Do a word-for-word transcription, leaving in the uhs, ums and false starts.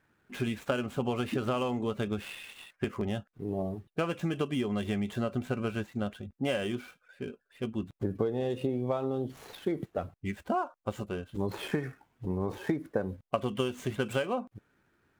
Czyli w Starym Soborze się zalągło tego syfu, nie? No. Ciekawe, czy mnie dobiją na ziemi, czy na tym serwerze jest inaczej. Nie, już się, się budzę. Ty powinieneś ich walnąć z shifta. Shifta? A co to jest? No z, shift, no z shiftem. A to, to jest coś lepszego?